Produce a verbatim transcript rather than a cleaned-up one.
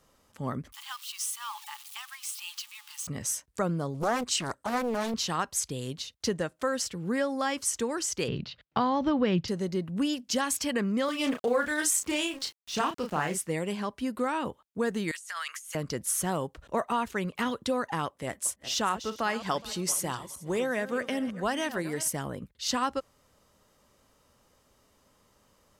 Form that helps you sell at every stage of your business. From the launch your online shop stage to the first real-life store stage, all the way to the did we just hit a million orders stage. Shopify's there to help you grow. Whether you're selling scented soap or offering outdoor outfits, Shopify helps you sell wherever and whatever you're selling. Shopify.